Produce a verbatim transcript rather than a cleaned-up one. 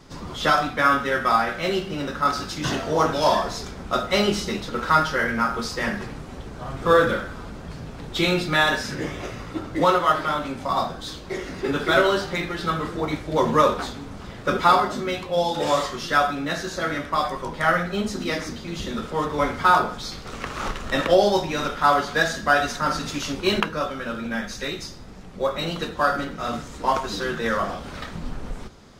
shall be bound thereby anything in the Constitution or laws of any state to the contrary notwithstanding. Further, James Madison, one of our founding fathers, in the Federalist Papers number forty-four wrote, "The power to make all laws which shall be necessary and proper for carrying into the execution the foregoing powers, and all of the other powers vested by this Constitution in the government of the United States, or any department of officer thereof."